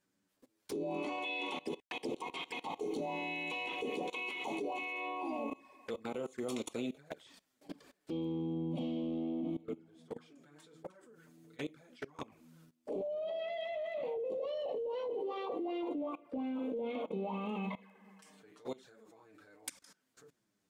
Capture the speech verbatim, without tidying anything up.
I don't know if you're on the clean patch. Go to distortion patches, whatever. Any patch you're on. So you always have a volume pedal.